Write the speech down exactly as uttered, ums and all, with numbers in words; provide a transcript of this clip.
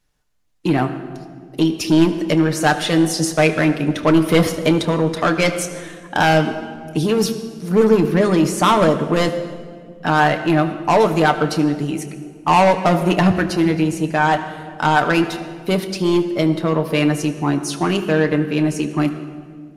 you know, eighteenth in receptions despite ranking twenty-fifth in total targets. Um, he was really, really solid with, uh, you know, all of the opportunities, all of the opportunities he got, uh, ranked fifteenth in total fantasy points, twenty-third in fantasy points